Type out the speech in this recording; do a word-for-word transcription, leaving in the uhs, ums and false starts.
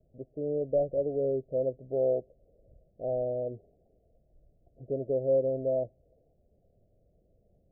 the steering wheel back all the way, turn up the bolt. Um, I'm going to go ahead and uh,